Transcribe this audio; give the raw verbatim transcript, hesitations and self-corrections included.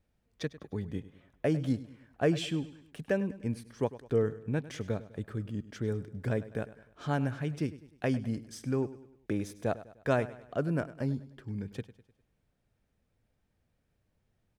ꯆꯠꯄ ꯑꯣꯏꯗꯦ ꯑꯩꯒꯤ ꯑꯩꯁꯨ ꯈꯤꯇꯪ ꯏꯟꯁꯇ꯭ꯔꯛꯇꯔ ꯅꯠꯇ꯭ꯔꯒ ꯑꯩꯈꯣꯏꯒꯤ ꯇ꯭ꯔꯦꯜ ꯒꯥꯏꯗꯇ ꯍꯥꯟꯅ ꯍꯥꯏꯖꯩ ꯑꯩꯗꯤ ꯁ꯭ꯂꯣ ꯄꯦꯁꯇ ꯀꯥꯏ ꯑꯗꯨꯅ ꯑꯩ ꯊꯨꯅ ꯆꯠ